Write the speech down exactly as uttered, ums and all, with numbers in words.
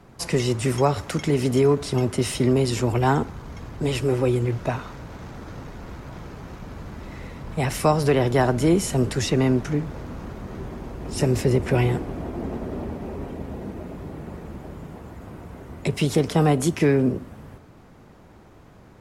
Parce que j'ai dû voir toutes les vidéos qui ont été filmées ce jour-là, mais je me voyais nulle part. Et à force de les regarder, ça me touchait même plus. Ça me faisait plus rien. Et puis quelqu'un m'a dit que